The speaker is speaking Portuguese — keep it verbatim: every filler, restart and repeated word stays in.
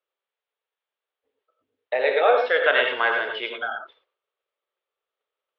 É legal esse sertanejo mais antigo, né?